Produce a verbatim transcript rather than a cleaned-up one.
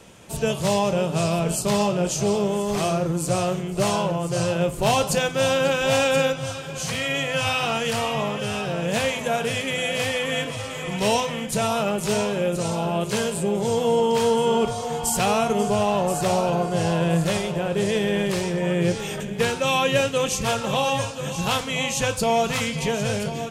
افتخار هر سالشون فرزندان فاطمه شیعیان حیدریم منتظران ظهور سربازان حیدریم. دلای دشمن ها همیشه تاریکه